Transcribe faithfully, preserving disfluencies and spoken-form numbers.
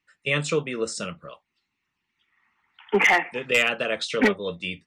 The answer will be lisinopril. Okay. They, they add that extra level of deep